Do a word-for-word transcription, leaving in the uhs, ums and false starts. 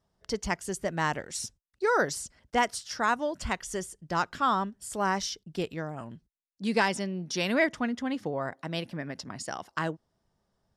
to Texas that matters. Yours. That's traveltexas.com slash get your own. You guys, in January of twenty twenty-four, I made a commitment to myself. I